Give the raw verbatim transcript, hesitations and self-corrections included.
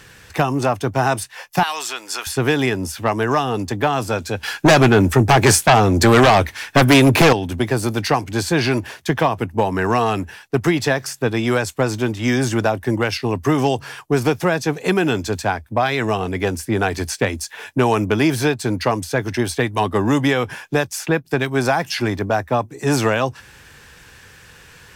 comes after perhaps thousands of civilians from Iran to Gaza to Lebanon, from Pakistan to Iraq have been killed because of the Trump decision to carpet bomb Iran. The pretext that a U S president used without congressional approval was the threat of imminent attack by Iran against the United States. No one believes it, and Trump's Secretary of State Marco Rubio let slip that it was actually to back up Israel.